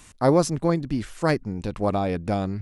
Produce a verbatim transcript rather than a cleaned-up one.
I wasn't going to be frightened at what I had done.